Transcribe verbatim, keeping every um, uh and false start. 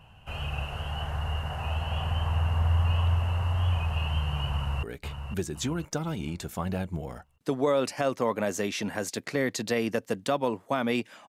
Visit zurich dot I E to find out more. The World Health Organization has declared today that the double whammy